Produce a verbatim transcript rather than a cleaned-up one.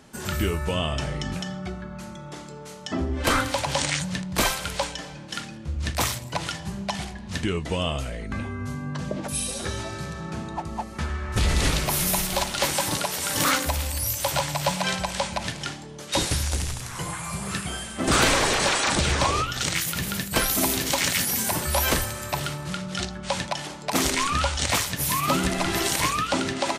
Divine. Divine.